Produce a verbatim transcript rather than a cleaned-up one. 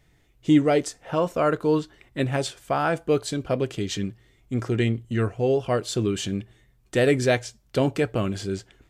He writes health articles and has five books in publication, including Your Whole Heart Solution, Dead Execs Don't Get Bonuses,